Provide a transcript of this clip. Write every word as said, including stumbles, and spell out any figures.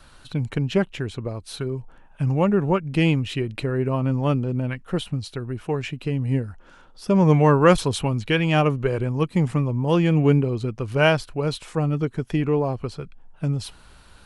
and conjectures about Sue, and wondered what games she had carried on in London and at Christminster before she came here, some of the more restless ones getting out of bed and looking from the mullioned windows at the vast west front of the cathedral opposite, and the